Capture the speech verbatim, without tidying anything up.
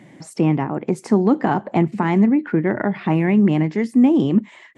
standout is to look up and find the recruiter or hiring manager's name